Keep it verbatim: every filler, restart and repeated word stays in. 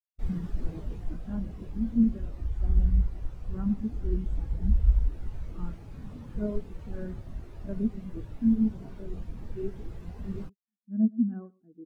percent in the seven, around fifteen seconds. Um, so because everything was clean and everything was good, then I come out, I just